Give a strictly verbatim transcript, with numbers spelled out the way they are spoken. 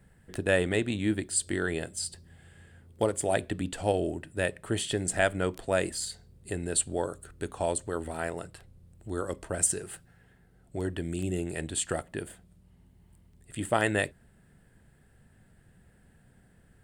today, maybe you've experienced what it's like to be told that Christians have no place in this work because we're violent, we're oppressive, we're demeaning and destructive. If you find that